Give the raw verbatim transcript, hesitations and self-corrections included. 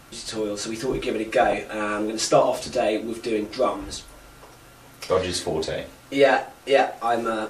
tutorial, so we thought we'd give it a go. Um, I'm going to start off today with doing drums. Dodge's forte. Yeah, yeah, I'm uh,